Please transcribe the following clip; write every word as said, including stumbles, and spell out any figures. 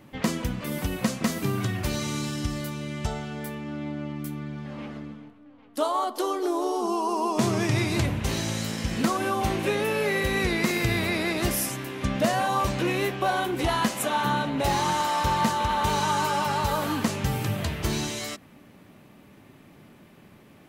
Totul lui, nu-i un vis de o clipă în viața mea.